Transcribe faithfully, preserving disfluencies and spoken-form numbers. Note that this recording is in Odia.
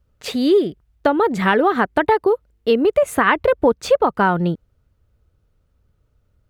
ଛି! ତମ ଝାଳୁଆ ହାତଟାକୁ ଏମିତି ସାର୍ଟରେ ପୋଛି ପକାଅନି ।